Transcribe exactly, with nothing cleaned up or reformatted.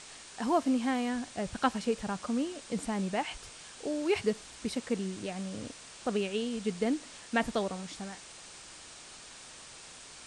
هو في النهاية الثقافة شيء تراكمي إنساني بحت ويحدث بشكل يعني طبيعي جدا مع تطور المجتمع.